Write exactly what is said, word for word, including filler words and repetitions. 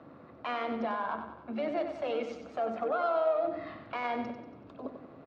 and uh, visit says, says hello, and